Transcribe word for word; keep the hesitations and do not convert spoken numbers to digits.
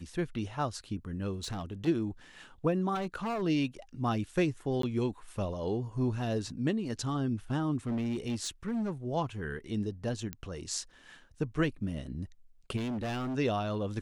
thrifty housekeeper knows how to do, when my colleague, my faithful yoke-fellow, who has many a time found for me a spring of water in the desert place, the brakeman, came down the aisle of the